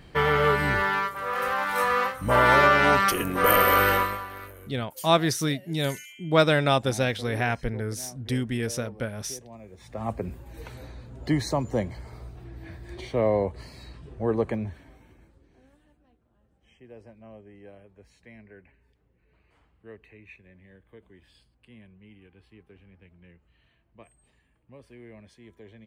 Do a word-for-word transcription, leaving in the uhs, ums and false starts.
Mountain Man. You know, obviously, you know, whether or not this actually happened is dubious at best. Wanted to stop and do something. So we're looking. She doesn't know the uh, the standard rotation in here. Quick, we scan media to see if there's anything new. But mostly we want to see if there's any